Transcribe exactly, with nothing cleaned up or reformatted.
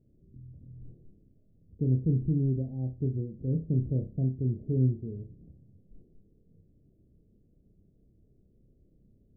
I'm going to continue to activate this until something changes.